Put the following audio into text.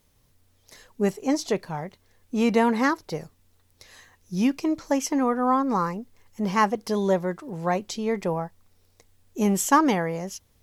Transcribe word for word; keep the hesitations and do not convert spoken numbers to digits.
With Instacart, you don't have to. You can place an order online and have it delivered right to your door. In some areas,